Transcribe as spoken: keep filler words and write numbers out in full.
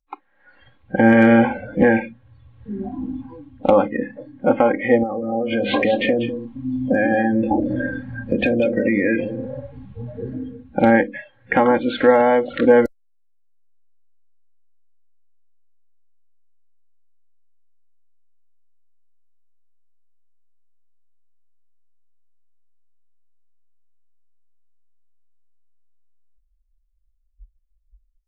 Uh, yeah. I like it. I thought it came out when I was just sketching, and it turned out pretty good. Alright, comment, subscribe, whatever.